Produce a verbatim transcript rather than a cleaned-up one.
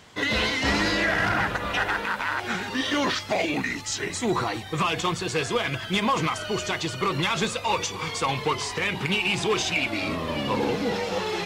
Już po ulicy. Słuchaj, walcząc ze złem, nie można spuszczać zbrodniarzy z oczu. Są podstępni i złośliwi. O.